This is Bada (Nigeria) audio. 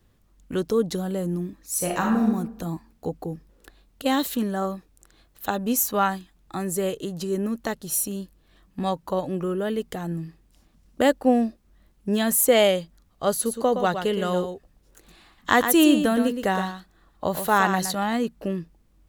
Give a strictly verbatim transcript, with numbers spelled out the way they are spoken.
Loto John-le-nou c'est un moment koko. Kia fin lo, Fabiswa, Anze ijirenu takisi, moko nglolo likanu. Beku, nyose, osuko bwake lo. Ati don lika, ofa national ikun.